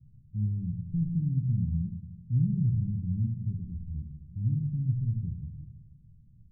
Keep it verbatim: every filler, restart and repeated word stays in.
えー、東京のテーマに夢ある環境をお届けする夢のため放送局。